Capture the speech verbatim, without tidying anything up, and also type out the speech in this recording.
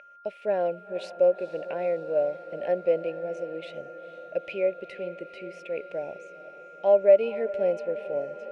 A frown, which spoke of an iron will and unbending resolution, appeared between the two straight brows. Already her plans were formed.